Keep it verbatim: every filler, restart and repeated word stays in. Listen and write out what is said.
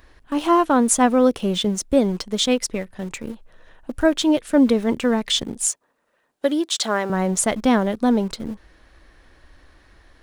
I have on several occasions been to the Shakespeare country, approaching it from different directions, but each time I am set down at Leamington.